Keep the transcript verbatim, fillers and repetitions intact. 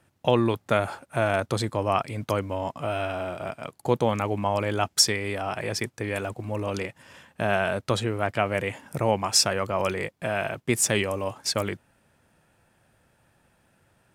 ollut ää, tosi kova intoimo ää, kotona, kun mä olin lapsi ja, ja sitten vielä kun mulla oli ää, tosi hyvä kaveri Roomassa, joka oli ää, pizzaiolo. Se oli